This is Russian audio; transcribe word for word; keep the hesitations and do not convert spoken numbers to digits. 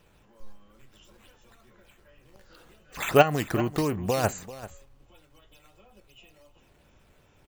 Самый крутой бас.